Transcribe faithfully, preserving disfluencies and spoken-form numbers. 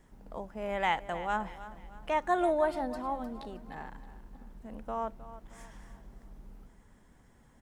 โอเคแหละแต่ว่าแกก็รู้ว่าฉันชอบอังกฤษอ่ะฉันก็